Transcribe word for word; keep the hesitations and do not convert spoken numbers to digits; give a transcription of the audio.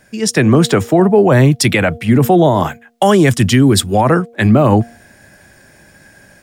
The easiest and most affordable way to get a beautiful lawn. All you have to do is water and mow,